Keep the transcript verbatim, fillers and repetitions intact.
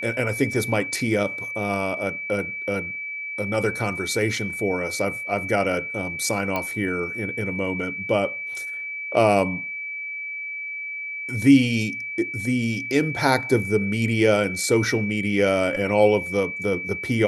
and, and I think this might tee up uh, a, a, a another conversation for us. I've I've got to um, sign off here in in a moment, but um, the the impact of the media and social media and all of the the the P